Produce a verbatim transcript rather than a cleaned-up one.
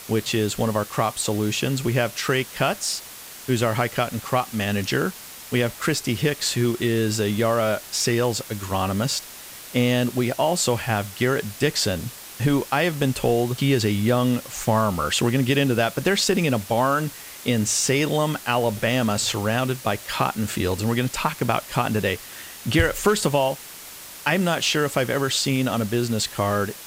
which is one of our crop solutions. We have Trey Cutts, who's our high cotton crop manager. We have Christy Hicks, who is a Yara sales agronomist. And we also have Garrett Dixon, who I have been told he is a young farmer. So we're going to get into that. But they're sitting in a barn in Salem, Alabama, surrounded by cotton fields. And we're going to talk about cotton today. Garrett, first of all, I'm not sure if I've ever seen on a business card